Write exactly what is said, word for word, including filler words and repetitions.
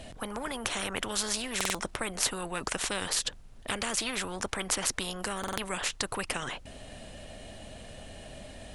When morning came, it was as usual the prince who awoke the first, and as usual the princess being gone, he rushed to Quickeye.